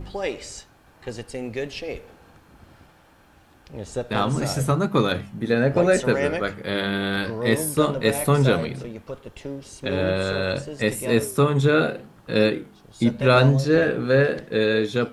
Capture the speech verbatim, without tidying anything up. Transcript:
place because it's in good shape. Ya ama işte sana kolay. Bilene kolay tabii. Bak ee, Eston, Estonca mıydı? Ee, es, Estonca, e, İbranice ve e, Japon